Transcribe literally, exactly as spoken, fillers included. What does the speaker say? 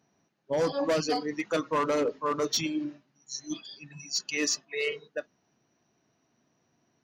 Maud was a musical prod- prodigy in his youth, in his case playing the